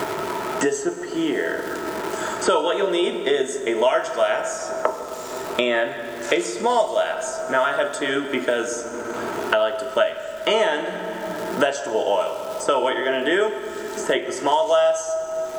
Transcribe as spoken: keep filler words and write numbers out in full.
disappear. So what you'll need is a large glass and a small glass. Now I have two because I like to play. And vegetable oil. So what you're going to do is take the small glass,